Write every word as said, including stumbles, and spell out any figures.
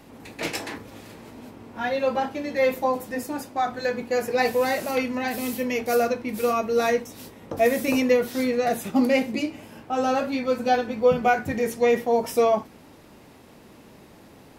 And you know, back in the day, folks, this was popular because, like right now, even right now in Jamaica, a lot of people don't have lights, everything in their freezer. So maybe a lot of people's gonna be going back to this way, folks. So